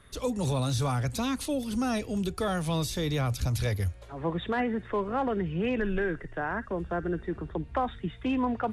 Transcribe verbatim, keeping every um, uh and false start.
Het is ook nog wel een zware taak volgens mij om de kar van het C D A te gaan trekken. Nou, volgens mij is het vooral een hele leuke taak. Want we hebben natuurlijk een fantastisch team om campagne